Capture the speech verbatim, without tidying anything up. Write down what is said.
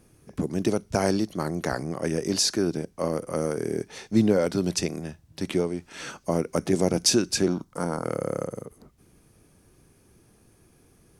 på. Men det var dejligt mange gange, og jeg elskede det, og, og øh, vi nørdede med tingene. Det gjorde vi. Og, og det var der tid til. Øh,